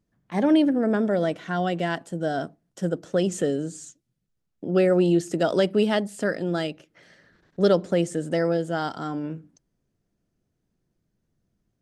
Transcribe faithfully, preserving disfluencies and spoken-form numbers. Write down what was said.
I don't even remember like how I got to the to the places where we used to go. Like we had certain like little places. There was a um